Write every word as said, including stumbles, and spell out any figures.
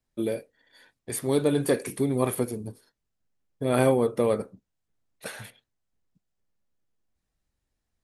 ال- اسمه ايه ده اللي انت اكلتوني المره اللي فاتت ده؟ آه، هو الدواء ده.